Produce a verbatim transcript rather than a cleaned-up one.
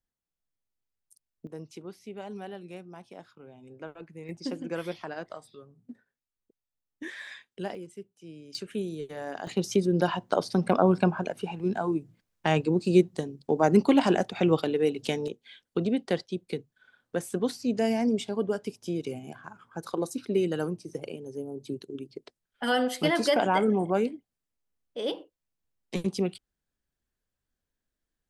ده انتي بصي بقى الملل جايب معاكي اخره، يعني لدرجة ان انتي مش عايزة تجربي الحلقات اصلا. لا يا ستي شوفي آه، اخر سيزون ده حتى اصلا كام اول كام حلقة فيه حلوين قوي، هيعجبوكي جدا. وبعدين كل حلقاته حلوة خلي بالك يعني، ودي بالترتيب كده. بس بصي ده يعني مش هياخد وقت كتير، يعني ه- هتخلصيه في ليلة لو انتي زهقانة زي ما انتي بتقولي كده. هو المشكلة مالكيش في بجد. العاب الموبايل؟ ايه؟ انتي مالكيش